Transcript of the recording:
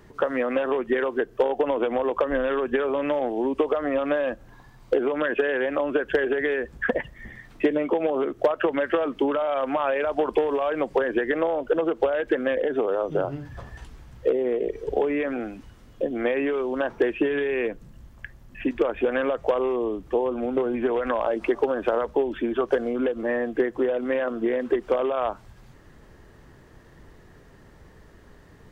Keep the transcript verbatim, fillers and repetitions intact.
Camiones rolleros que todos conocemos, los camiones rolleros son unos brutos camiones, esos Mercedes-Benz once trece que tienen como cuatro metros de altura, madera por todos lados y no puede ser que no que no se pueda detener eso, ¿verdad? O sea, uh-huh. eh, hoy en, en medio de una especie de situación en la cual todo el mundo dice, bueno, hay que comenzar a producir sosteniblemente, cuidar el medio ambiente y toda la